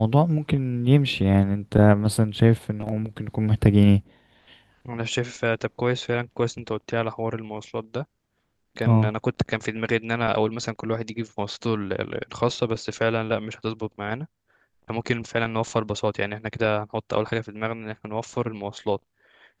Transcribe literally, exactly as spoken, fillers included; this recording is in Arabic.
الموضوع ممكن يمشي. يعني انت مثلا شايف ان هو ممكن يكون محتاجين ايه؟ انا شايف آه، طب كويس فعلا، كويس انت قلت لي على حوار المواصلات ده. كان اه. انا كنت كان في دماغي ان انا اول مثلا كل واحد يجي في مواصلاته ال- ال- الخاصه، بس فعلا لا، مش هتظبط معانا. إحنا ممكن فعلا نوفر باصات. يعني احنا كده هنحط اول حاجه في دماغنا ان احنا نوفر المواصلات.